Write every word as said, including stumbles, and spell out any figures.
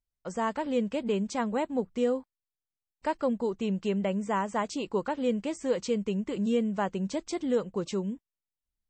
ra các liên kết đến trang web mục tiêu. Các công cụ tìm kiếm đánh giá giá trị của các liên kết dựa trên tính tự nhiên và tính chất chất lượng của chúng.